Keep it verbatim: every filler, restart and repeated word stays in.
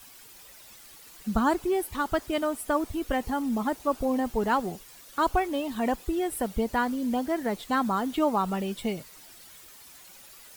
ભારતીય સ્થાપત્યનો સૌથી પ્રથમ મહત્વપૂર્ણ પુરાવો આપણને હડપ્પીય સભ્યતાની નગર રચનામાં જોવા મળે છે.